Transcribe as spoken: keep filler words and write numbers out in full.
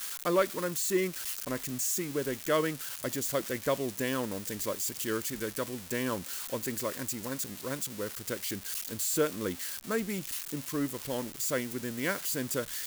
I like what I'm seeing, and I can see where they're going. I just hope they double down on things like security, they double down on things like anti-ransomware protection, and certainly maybe improve upon, say, within the App Center,